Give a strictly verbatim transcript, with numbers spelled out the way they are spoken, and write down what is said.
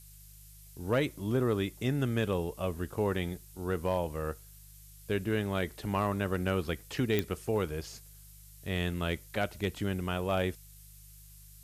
right literally in the middle of recording Revolver. They're doing like Tomorrow Never Knows like two days before this, and like Got to Get You Into My Life.